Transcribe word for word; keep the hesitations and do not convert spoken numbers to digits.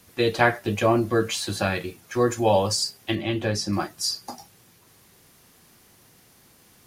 They attacked the John Birch Society, George Wallace, and anti-Semites.